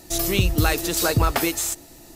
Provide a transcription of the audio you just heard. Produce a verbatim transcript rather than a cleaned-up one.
Street life just like my bitch.